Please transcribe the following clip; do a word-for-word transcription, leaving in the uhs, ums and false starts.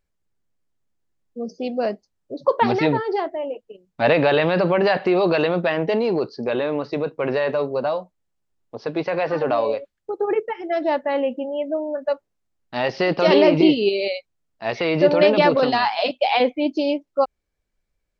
मुसीबत, उसको पहना मुसीबत। कहाँ जाता है लेकिन। अरे गले में तो पड़ जाती है वो, गले में पहनते नहीं कुछ, गले में मुसीबत पड़ जाए तो बताओ, उससे पीछा कैसे अरे छुड़ाओगे। उसको थोड़ी पहना जाता है लेकिन, ये तो मतलब ऐसे कुछ थोड़ी अलग इजी, ही है। ऐसे इजी थोड़ी तुमने ना क्या बोला, पूछूंगा। एक ऐसी चीज को